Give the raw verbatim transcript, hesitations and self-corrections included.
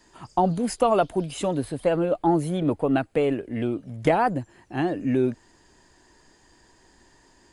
En boostant la production de ce fameux enzyme qu'on appelle le G A D, hein, le